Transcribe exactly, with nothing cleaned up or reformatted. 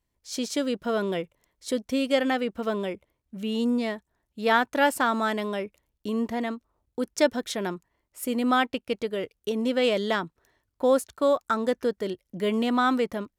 ശിശുവിഭവങ്ങൾ, ശുദ്ധീകരണ വിഭവങ്ങൾ, വീഞ്ഞ്, യാത്രാസാമാനങ്ങൾ, ഇന്ധനം, ഉച്ചഭക്ഷണം, സിനിമാ ടിക്കറ്റുകൾ എന്നിവയെല്ലാം കോസ്റ്റ്കോ അംഗത്വത്തിൽ ഗണ്യമാംവിധം